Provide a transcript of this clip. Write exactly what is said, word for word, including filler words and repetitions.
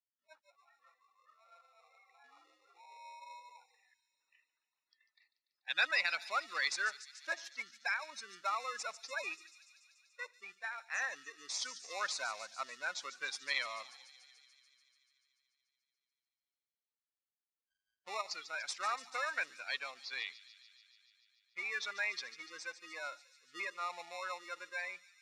And then they had a fundraiser, fifty thousand dollars a plate. fifty thousand dollars, and it was soup or salad. I mean, that's what pissed me off. Who else is that? Strom Thurmond, I don't see. He is amazing. He was at the uh, Vietnam Memorial the other day.